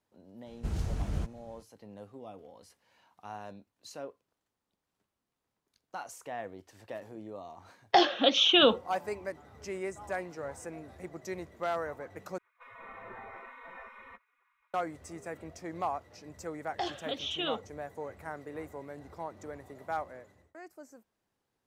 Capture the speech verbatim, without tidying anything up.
names for my in-laws. I didn't know who I was. Um, so that's scary to forget who you are. Sure. I think that G is dangerous and people do need to be wary of it because you know you're taking too much until you've actually taken sure. too much and therefore it can be lethal and then you can't do anything about it. It was a